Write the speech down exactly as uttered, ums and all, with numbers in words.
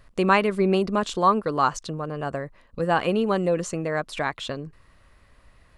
they might have remained much longer lost in one another, without anyone noticing their abstraction.